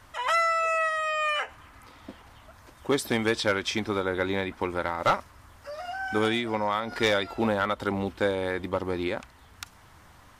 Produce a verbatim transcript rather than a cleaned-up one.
Questo invece è il recinto delle galline di Polverara, dove vivono anche alcune anatre mute di Barberia.